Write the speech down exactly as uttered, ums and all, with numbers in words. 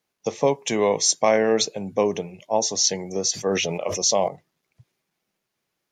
The folk duo Spires and Boden also sing this version of the song.